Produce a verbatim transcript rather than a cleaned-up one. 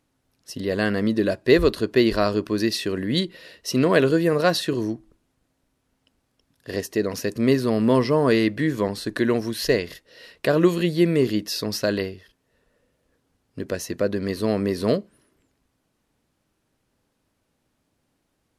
S'il y a là un ami de la paix, votre paix ira reposer sur lui, sinon elle reviendra sur vous. Restez dans cette maison, mangeant et buvant ce que l'on vous sert, car l'ouvrier mérite son salaire. Ne passez pas de maison en maison.